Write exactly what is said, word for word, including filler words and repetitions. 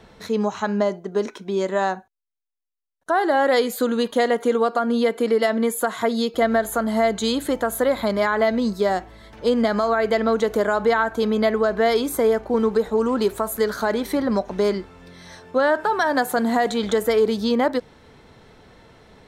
أخي محمد بالكبير. قال رئيس الوكالة الوطنية للأمن الصحي كمال صنهاجي في تصريح إعلامي إن موعد الموجة الرابعة من الوباء سيكون بحلول فصل الخريف المقبل. وطمأن صنهاجي الجزائريين